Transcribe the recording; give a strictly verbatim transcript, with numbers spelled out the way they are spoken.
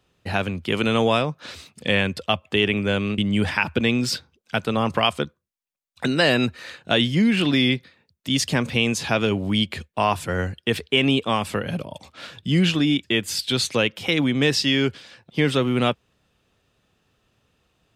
haven't given in a while and updating them, the new happenings at the nonprofit. And then uh, usually these campaigns have a weak offer, if any offer at all. Usually it's just like, hey, we miss you. Here's what we went up.